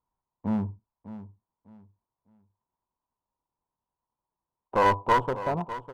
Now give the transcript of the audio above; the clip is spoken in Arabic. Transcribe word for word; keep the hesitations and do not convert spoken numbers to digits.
امم تلتاشر سنة.